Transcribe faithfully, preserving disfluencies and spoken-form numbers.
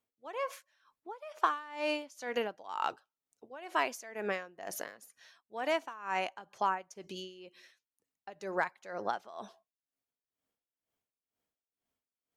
what if, what if I started a blog? What if I started my own business? What if I applied to be a director level?